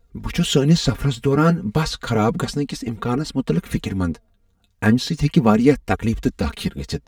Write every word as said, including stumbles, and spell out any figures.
بہٕ چھس سٲنس سفرس دوران بس خراب گژھنہٕ کس امکانس متعلق فکر مند ، امہ سۭتۍ ہیٚکہ واریاہ تکلیف تہٕ تاخیر گژھتھ۔